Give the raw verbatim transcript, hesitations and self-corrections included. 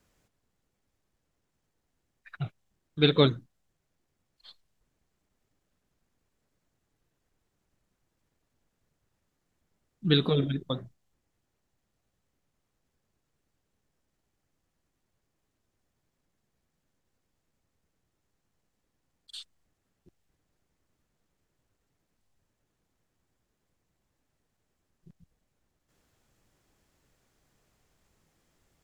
बिल्कुल। बिल्कुल बिल्कुल।